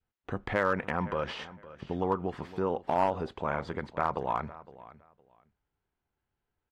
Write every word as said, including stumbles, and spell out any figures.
Prepare an ambush. The Lord will fulfill all his plans against Babylon.